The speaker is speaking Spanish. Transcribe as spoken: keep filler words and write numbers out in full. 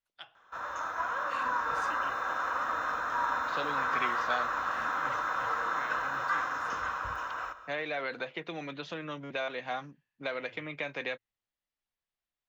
Sí, Solo un cristal. Ay, la verdad es que estos momentos son inolvidables, ¿ah? La verdad es que me encantaría